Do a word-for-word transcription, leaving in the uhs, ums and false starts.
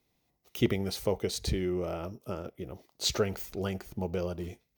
keeping this focus to, uh, uh, you know, strength, length, mobility,